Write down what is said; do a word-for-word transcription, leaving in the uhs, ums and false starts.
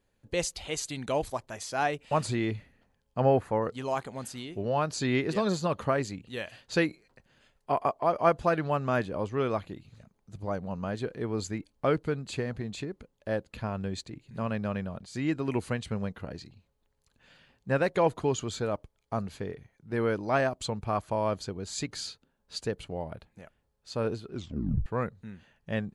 Best test in golf, like they say. Once a year. I'm all for it. You like it once a year? Once a year, as yep. long as it's not crazy. Yeah. See, I, I, I played in one major. I was really lucky to play in one major. It was the Open Championship at Carnoustie, nineteen ninety-nine. It's the year the little Frenchman went crazy. Now, that golf course was set up unfair. There were layups on par fives that were six steps wide. Yeah. So it was, it was room. Mm. And